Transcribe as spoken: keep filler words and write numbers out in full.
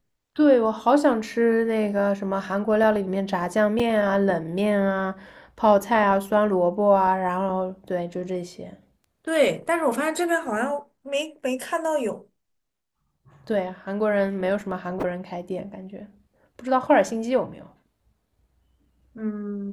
对，我好想吃那个什么韩国料理里面炸酱面啊、冷面啊、泡菜啊、酸萝卜啊，然后对，就这些。对，但是我发现这边好像没没看到有。对，韩国人没有什么韩国人开店，感觉不知道赫尔辛基有没有。嗯，